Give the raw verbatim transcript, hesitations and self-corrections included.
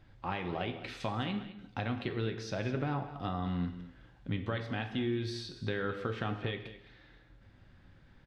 I like fine. I don't get really excited about. Um, I mean, Bryce Matthews, their first round pick,